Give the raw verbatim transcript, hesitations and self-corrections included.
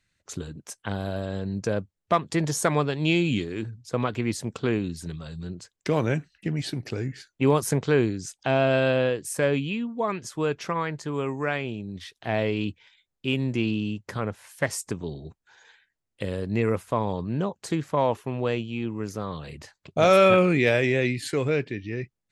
Excellent. And uh, bumped into someone that knew you, so I might give you some clues in a moment. Go on then, give me some clues. You want some clues? Uh, so you once were trying to arrange a indie kind of festival uh, near a farm, not too far from where you reside. Oh, yeah, yeah, you saw her, did you?